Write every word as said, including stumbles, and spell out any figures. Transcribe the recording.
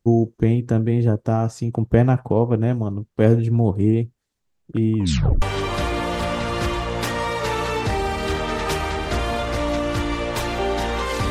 O Pen também já tá assim com o pé na cova, né, mano? Perto de morrer. E